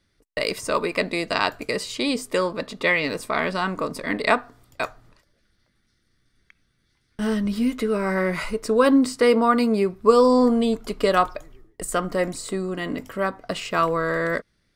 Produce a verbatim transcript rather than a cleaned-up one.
safe, so we can do that, because she's still vegetarian as far as I'm concerned. Yep, yep. And you two are... It's Wednesday morning, you will need to get up sometime soon and grab a shower.